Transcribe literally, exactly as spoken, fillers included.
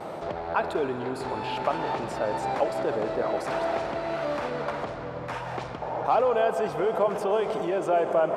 Aktuelle News und spannende Insights aus der Welt der Außenpolitik. Hallo und herzlich willkommen zurück. Ihr seid beim